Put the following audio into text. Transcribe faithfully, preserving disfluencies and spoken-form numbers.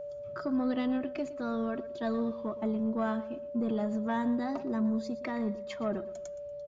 Como gran orquestador tradujo al lenguaje de las bandas la música del choro.